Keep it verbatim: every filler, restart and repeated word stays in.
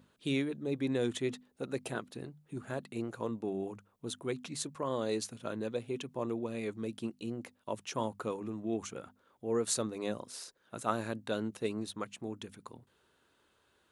Here it may be noted that the captain, who had ink on board, was greatly surprised that I never hit upon a way of making ink of charcoal and water, or of something else, as I had done things much more difficult.